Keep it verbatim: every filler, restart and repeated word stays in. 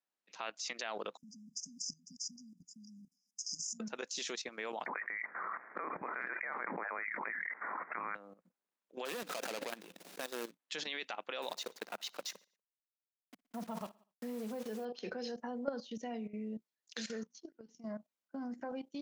它侵占我的空间，它的技术性没有往上。嗯，我认可他的观点，但是就是因为打不了网球，所以打匹克球。所以你会觉得匹克球它的乐趣在于，就是技术性更稍微低